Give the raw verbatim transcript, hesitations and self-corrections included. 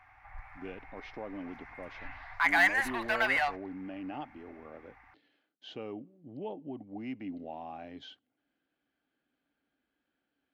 that are struggling with depression. We may be aware of it, or we may not be aware of it. So what would we be wise